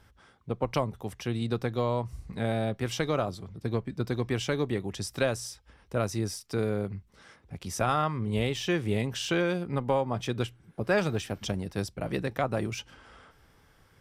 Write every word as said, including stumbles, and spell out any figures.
do początków, czyli do tego e, pierwszego razu, do tego, do tego pierwszego biegu. Czy stres teraz jest e, taki sam, mniejszy, większy? No bo macie dość potężne doświadczenie, to jest prawie dekada już